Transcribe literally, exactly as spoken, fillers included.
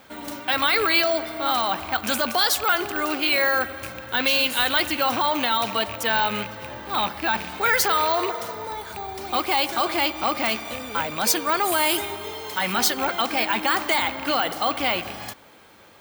Am I real? Oh, hell. Does the bus run through here? I mean, I'd like to go home now, but, um... oh, God. Where's home? Okay, okay, okay. I mustn't run away. I mustn't run... Okay, I got that. Good, okay.